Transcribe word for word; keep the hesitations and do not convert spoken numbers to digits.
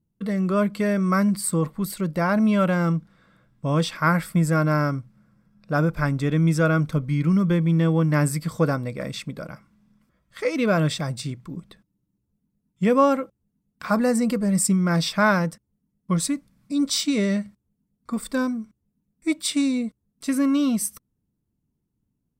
انگار که من سرخپوست رو در میارم، باهاش حرف میزنم، لب پنجره میذارم تا بیرون رو ببینه و نزدیک خودم نگهش میدارم. خیلی براش عجیب بود. یه بار قبل از اینکه برسیم مشهد پرسید این چیه؟ گفتم هیچی، چیزی نیست.